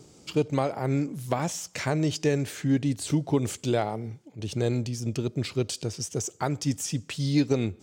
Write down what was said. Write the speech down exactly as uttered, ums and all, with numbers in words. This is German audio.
Schritt mal an, was kann ich denn für die Zukunft lernen? Und ich nenne diesen dritten Schritt, das ist das Antizipieren.